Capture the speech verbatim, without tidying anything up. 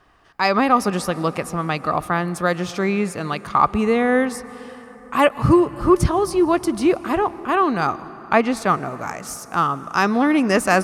I might also just like look at some of my girlfriends' registries and like copy theirs. I who who tells you what to do? I don't I don't know. I just don't know, guys. Um, I'm learning this as